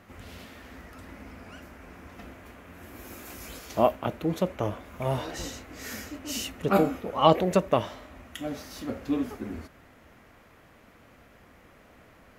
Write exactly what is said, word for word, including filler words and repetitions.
아, 아, 똥 쌌다. 아, 씨. 씨, 그래, 똥, 똥, 아, 똥 쌌다. 아, 씨발, 더러웠어.